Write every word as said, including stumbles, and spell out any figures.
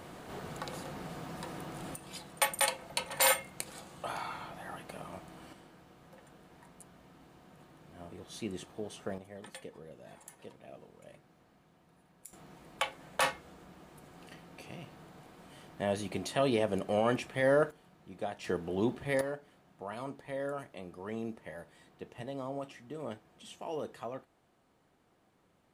There we go. Now you'll see this pull string here. Let's get rid of that. Get it out of the way. Okay. Now as you can tell, you have an orange pair, you got your blue pair, brown pair, and green pair. Depending on what you're doing, just follow the color.